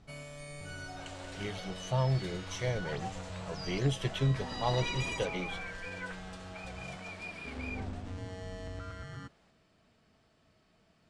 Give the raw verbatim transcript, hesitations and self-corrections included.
He is the founder-chairman of the Institute of Policy Studies.